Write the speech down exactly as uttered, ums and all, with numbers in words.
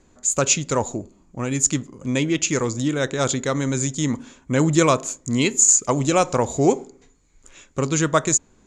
stačí trochu. On je vždycky největší rozdíl, jak já říkám, je mezi tím neudělat nic a udělat trochu, protože pak je